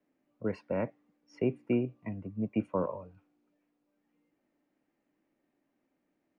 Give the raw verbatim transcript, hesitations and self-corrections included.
respect, safety, and dignity for all.